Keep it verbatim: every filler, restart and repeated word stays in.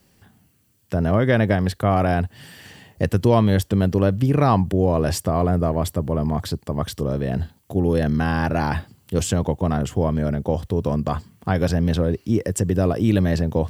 tänne oikeudenkäymiskaareen, että tuomioistuimen tulee viran puolesta alentaa vastapuolen maksettavaksi tulevien kulujen määrää, jos se on kokonaisuus huomioiden kohtuutonta. Aikaisemmin se oli, että se pitää olla ilmeisen